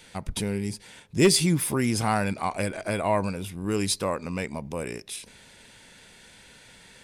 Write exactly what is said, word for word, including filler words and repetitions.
opportunities. This Hugh Freeze hiring at, at, at Auburn is really starting to make my butt itch.